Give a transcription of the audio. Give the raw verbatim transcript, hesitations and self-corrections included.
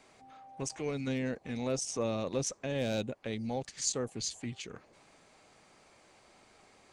let's go in there and let's uh, let's add a multi-surface feature.